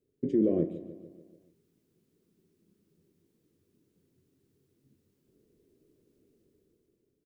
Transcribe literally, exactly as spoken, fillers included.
Would you like?